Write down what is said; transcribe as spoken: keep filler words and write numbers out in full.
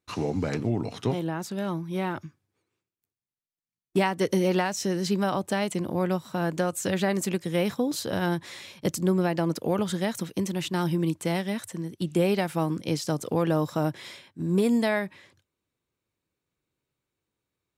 gewoon bij een oorlog, toch? Helaas wel, ja. Ja, de, helaas uh, zien we altijd in oorlog uh, dat er zijn natuurlijk regels. Uh, het noemen wij dan het oorlogsrecht of internationaal humanitair recht. En het idee daarvan is dat oorlogen minder